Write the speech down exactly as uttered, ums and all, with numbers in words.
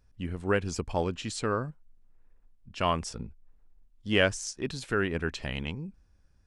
You have read his apology, sir? Johnson. Yes, it is very entertaining.